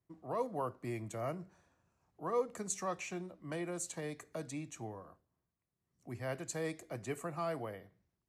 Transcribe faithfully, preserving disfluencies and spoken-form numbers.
road work being done, road construction made us take a detour. We had to take a different highway.